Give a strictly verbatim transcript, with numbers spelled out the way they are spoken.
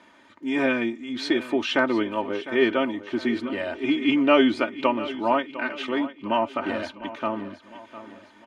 Yeah, you see a foreshadowing of it here, don't you? Because he's yeah. he, he knows that Donna's right, actually. Martha has yeah. become